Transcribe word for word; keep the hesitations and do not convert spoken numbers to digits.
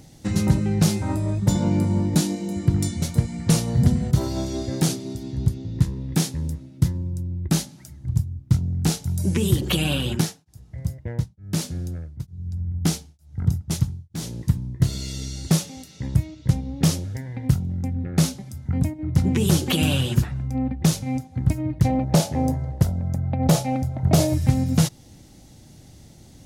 Beat Game. Beat Game.